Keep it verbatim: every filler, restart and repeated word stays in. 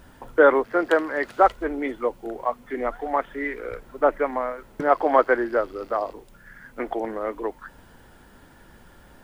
Sperul, suntem exact în mijlocul acțiunii acum și, vă dați seama, acum materializează darul încă un grup.